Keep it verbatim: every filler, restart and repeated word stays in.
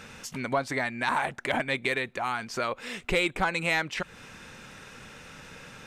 once again, not gonna get it done. So Cade Cunningham.